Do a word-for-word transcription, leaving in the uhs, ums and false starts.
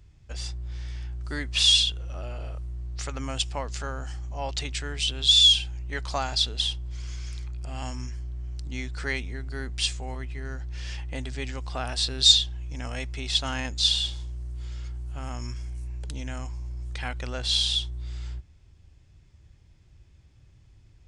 with groups uh, for the most part for all teachers is your classes. Um, you create your groups for your individual classes, you know, A P Science, um, you know, Calculus,